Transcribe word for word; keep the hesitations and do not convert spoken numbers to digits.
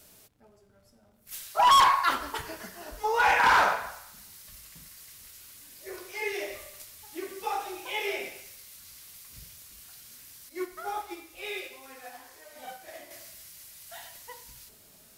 That was a gross sound. Malena! You idiot! You fucking idiot! You fucking idiot, Malena!